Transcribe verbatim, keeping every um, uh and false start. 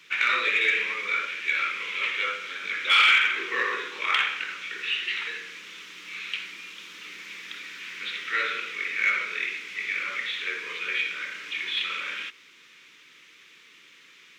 How do they get anyone of that together? Like that, and they're dying. We were already quiet now, seriously. Mister President, we have the Economic Stabilization Act, which you signed.